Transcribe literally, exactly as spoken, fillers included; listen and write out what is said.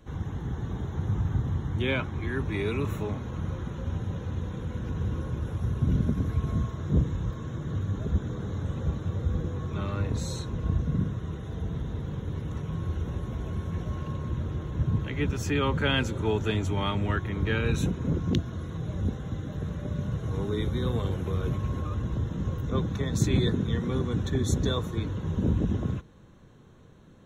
Yeah, you're beautiful. Nice. I get to see all kinds of cool things while I'm working, guys. We'll leave you alone, bud. Oh, can't see you. You're moving too stealthy.